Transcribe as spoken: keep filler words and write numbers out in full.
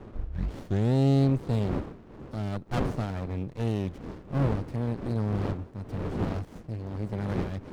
Same thing. Uh, upside and age. Oh, Terrence, you know, uh, not Terrence Ross, you know, he's another guy.